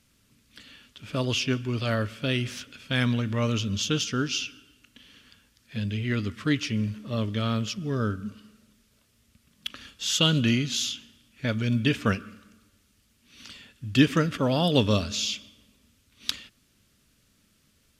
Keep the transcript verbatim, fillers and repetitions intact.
to fellowship with our faith family brothers and sisters, and to hear the preaching of God's Word. Sundays have been different, different for all of us.